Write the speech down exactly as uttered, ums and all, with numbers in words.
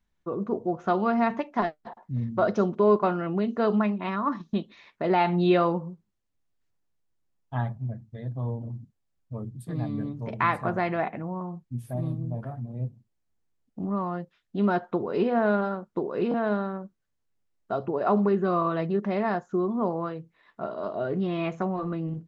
hưởng thụ cuộc sống thôi ha, thích thật. Ừ. Vợ chồng tôi còn miếng cơm manh áo phải làm nhiều. Ai cũng phải thế thôi, rồi cũng sẽ Ừ, làm được thì thôi, không ai có sao. giai đoạn đúng không? Không Ừ, sao, giai đoạn này. đúng rồi. Nhưng mà tuổi ờ, tuổi ờ, ở tuổi ông bây giờ là như thế là sướng rồi, ở, ở nhà xong rồi mình